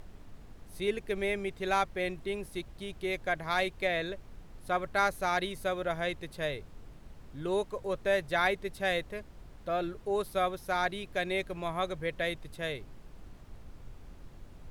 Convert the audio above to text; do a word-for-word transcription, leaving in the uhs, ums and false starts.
सिल्कमे Mithila painting सिक्कीके कढ़ाइ कयल सभटा साड़ीसभ रहैत छै, लोक ओतय जाइत छथि तऽ ओसभ साड़ी कनेक महग भेटैत छै।